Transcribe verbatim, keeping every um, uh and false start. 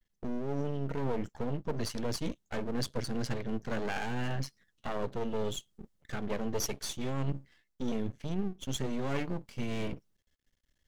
hubo un revolcón, por decirlo así. Algunas personas salieron trasladadas, a otros los cambiaron de sección y en fin, sucedió algo que